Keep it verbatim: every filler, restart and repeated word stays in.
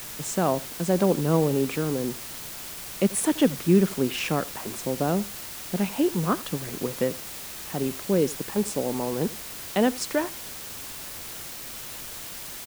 myself, as I don't know any German. It's such a beautifully sharp pencil, though, that I hate not to write with it. How do you poise the pencil a moment and abstract